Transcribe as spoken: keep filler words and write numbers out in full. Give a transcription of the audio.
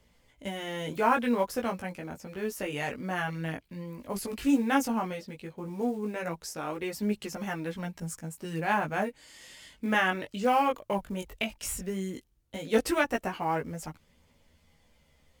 Eh, jag hade nog också de tankarna som du säger, men mm, och som kvinna så har man ju så mycket hormoner också och det är så mycket som händer som man inte ens kan styra över. Men jag och mitt ex, vi, eh, jag tror att detta har med saker